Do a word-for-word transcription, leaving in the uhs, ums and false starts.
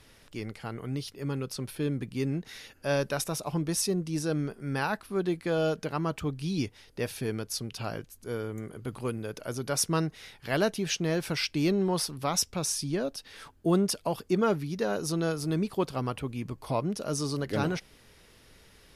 gehen kann und nicht immer nur zum Filmbeginn, äh, dass das auch ein bisschen diese merkwürdige Dramaturgie der Filme zum Teil äh, begründet. Also, dass man relativ schnell verstehen muss, was passiert und auch immer wieder so eine, so eine Mikrodramaturgie bekommt, also so eine kleine genau.